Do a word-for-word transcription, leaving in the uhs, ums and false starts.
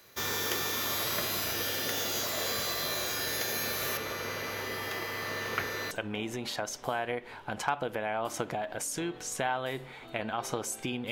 Amazing chef's platter. On top of it, I also got a soup, salad, and also steamed